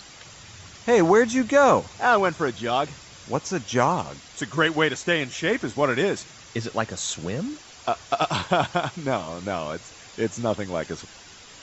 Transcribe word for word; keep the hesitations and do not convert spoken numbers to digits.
Hey, where'd you go? I went for a jog. What's a jog? It's a great way to stay in shape is what it is. Is it like a swim? Uh, uh, no, no, it's, it's nothing like a swim.